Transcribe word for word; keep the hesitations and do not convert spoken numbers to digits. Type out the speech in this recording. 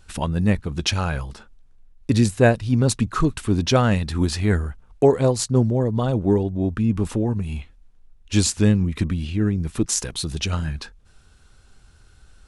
on the neck of the child. It is that he must be cooked for the giant who is here, or else no more of my world will be before me. Just then we could be hearing the footsteps of the giant.